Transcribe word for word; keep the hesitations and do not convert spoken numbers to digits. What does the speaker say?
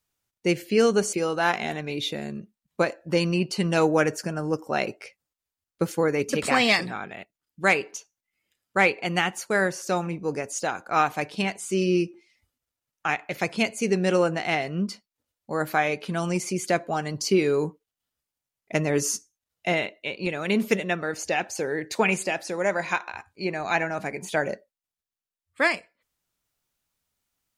they feel the feel that animation, but they need to know what it's going to look like before they take action on it. Right. Right. And that's where so many people get stuck. Oh, if I can't see, I, if I can't see the middle and the end, or if I can only see step one and two, and there's a, you know, an infinite number of steps or twenty steps or whatever, how, you know, I don't know if I can start it. Right.